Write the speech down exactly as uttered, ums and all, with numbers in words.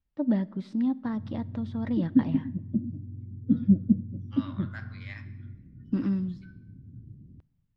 Itu bagusnya pagi atau sore ya Kak ya? Oh, menurut aku ya. Mm-mm.